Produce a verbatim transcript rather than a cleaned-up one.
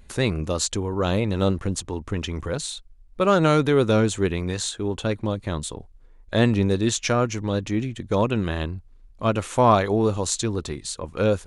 thing thus to arraign an unprincipled printing press, but I know there are those reading this who will take my counsel, and in the discharge of my duty to God and man, I defy all the hostilities of earth